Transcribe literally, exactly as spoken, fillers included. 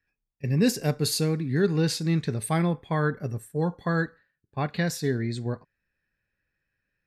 And in this episode, you're listening to the final part of the four-part podcast series where